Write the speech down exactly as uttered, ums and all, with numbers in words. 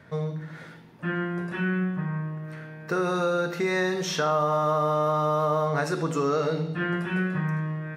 的天上还是不准。